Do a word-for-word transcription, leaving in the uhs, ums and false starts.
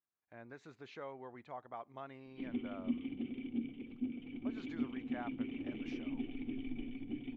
And this is the show where we talk about money and um, let's just do the recap and end the show.